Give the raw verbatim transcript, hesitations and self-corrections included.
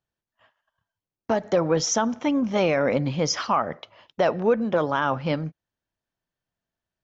But there was something there in his heart that wouldn't allow him